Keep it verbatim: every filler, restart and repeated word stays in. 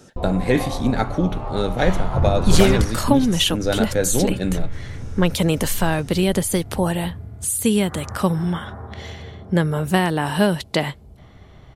dann helfe ich ihnen akut äh, weiter. Aber solange sich nichts in seiner Person ändert. Man kan inte förbereda sig på det, se det komma. När man väl har hört det